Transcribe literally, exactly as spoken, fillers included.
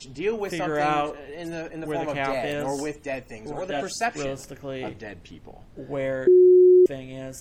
deal with something in the in the form the of dead, is, or with dead things, or, or the perception of dead people. Where thing is.